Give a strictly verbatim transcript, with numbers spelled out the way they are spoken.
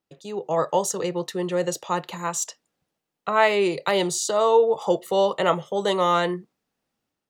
you are also able to enjoy this podcast. I I am so hopeful, and I'm holding on